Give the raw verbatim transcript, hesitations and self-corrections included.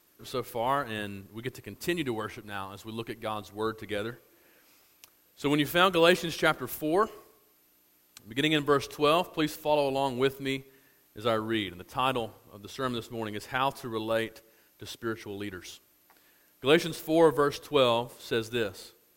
so far, and we get to continue to worship now as we look at God's Word together. So when you found Galatians chapter four, beginning in verse twelve, please follow along with me as I read. And the title of the sermon this morning is How to Relate to Spiritual Leaders. Galatians four verse twelve says this: